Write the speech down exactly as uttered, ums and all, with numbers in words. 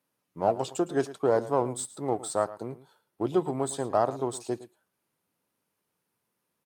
Монголчууд гэлтгүй аливаа үндэстэн угсаат нь бүлэг хүмүүсийн гарал үүслийг